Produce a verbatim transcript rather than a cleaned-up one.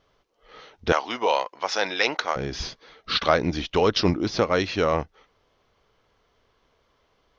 Darüber, was ein Lenker ist, streiten sich Deutsche und Österreicher